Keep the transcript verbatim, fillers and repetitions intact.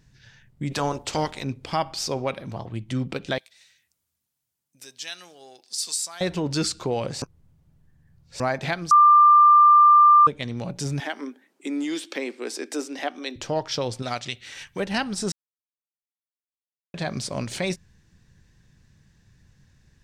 We don't talk in pubs or what. Well, we do, but like the general societal discourse, right, happens anymore. It doesn't happen in newspapers. It doesn't happen in talk shows largely. What happens is it happens on Facebook.